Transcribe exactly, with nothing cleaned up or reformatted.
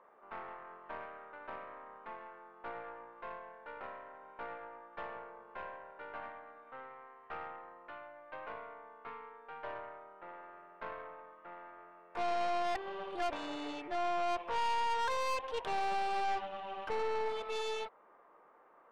りの